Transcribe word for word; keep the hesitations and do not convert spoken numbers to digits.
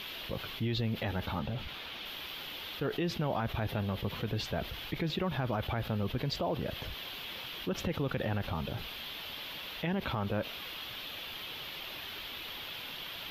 Book using Anaconda. There is no IPython notebook for this step because you don't have IPython notebook installed yet. Let's take a look at Anaconda. Anaconda